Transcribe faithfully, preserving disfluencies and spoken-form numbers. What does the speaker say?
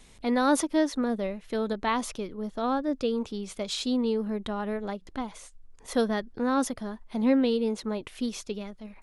and Nausicaa's mother filled a basket with all the dainties that she knew her daughter liked best, so that Nausicaa and her maidens might feast together.